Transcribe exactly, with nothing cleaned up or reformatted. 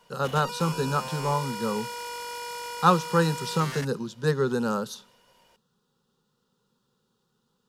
about something not too long ago. I was praying for something that was bigger than us.